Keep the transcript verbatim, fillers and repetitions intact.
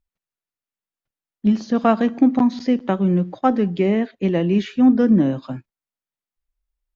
Il sera récompensé par une croix de guerre et la Légion d'honneur.